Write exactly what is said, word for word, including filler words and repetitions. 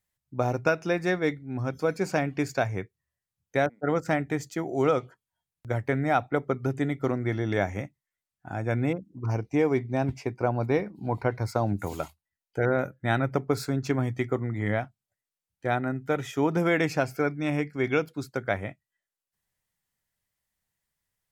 भारतातले जे वेग महत्त्वाचे सायंटिस्ट आहेत, त्या सर्व सायंटिस्टची ओळख घाटेंनी आपल्या पद्धतीने करून दिलेली आहे. अ, ज्यांनी भारतीय विज्ञान क्षेत्रामध्ये मोठा ठसा उमटवला. तर ज्ञानतपस्वींची माहिती करून घेऊया. त्यानंतर शोधवेडे शास्त्रज्ञ हे एक वेगळंच पुस्तक आहे.